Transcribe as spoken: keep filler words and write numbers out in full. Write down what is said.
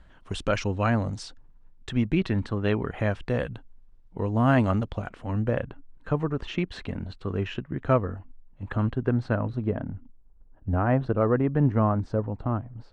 for special violence, to be beaten till they were half dead, or lying on the platform bed, covered with sheepskins till they should recover and come to themselves again. Knives had already been drawn several times,